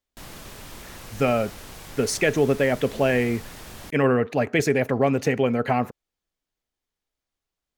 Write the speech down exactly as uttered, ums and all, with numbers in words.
the the schedule that they have to play in order to, like, basically they have to run the table in their conference